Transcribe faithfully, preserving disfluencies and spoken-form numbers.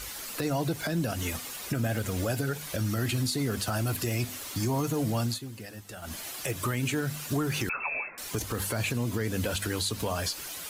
They all depend on you. No matter the weather, emergency, or time of day, you're the ones who get it done. At Grainger, we're here with professional-grade industrial supplies.